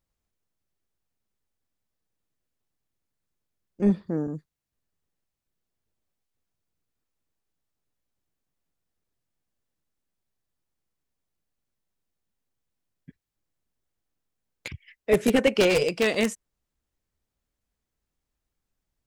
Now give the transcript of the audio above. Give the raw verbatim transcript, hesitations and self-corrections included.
Ujú. Eh, fíjate que que es